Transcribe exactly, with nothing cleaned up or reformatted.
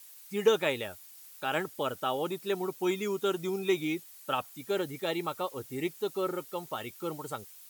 तिडक आयल्या, कारण परतावो दितले म्हूण पयलीं उतर दिवन लेगीत प्राप्तीकर अधिकारी म्हाका अतिरिक्त कर रक्कम फारीक कर म्हूण सांगता.